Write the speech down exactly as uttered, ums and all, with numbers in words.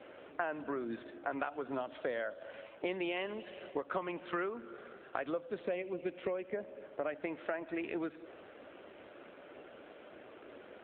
and bruised, and that was not fair. In the end, we're coming through. I'd love to say it was the Troika, but I think, frankly, it was